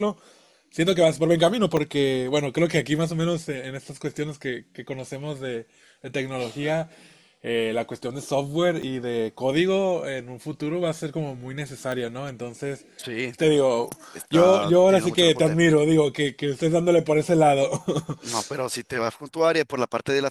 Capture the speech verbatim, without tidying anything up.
no, siento que vas por buen camino porque, bueno, creo que aquí más o menos eh, en estas cuestiones que, que conocemos de, de tecnología, eh, la cuestión de software y de código en un futuro va a ser como muy necesaria, ¿no? Entonces, Sí, te digo, yo, está, yo ahora tiene sí mucho que que te potencial. admiro, digo, que, que estés dándole por ese lado. No, pero si te vas con tu área por la parte de la